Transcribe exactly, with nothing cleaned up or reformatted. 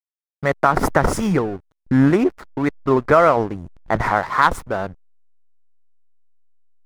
Metastasio lived with Bulgarelli and her husband.